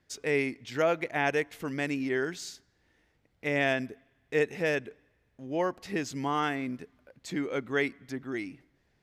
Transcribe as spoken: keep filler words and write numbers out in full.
a drug addict for many years, and it had warped his mind to a great degree.